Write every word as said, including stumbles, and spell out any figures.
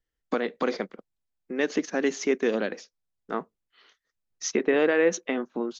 Por, e- por ejemplo, Netflix sale siete dólares, ¿no? Siete dólares en función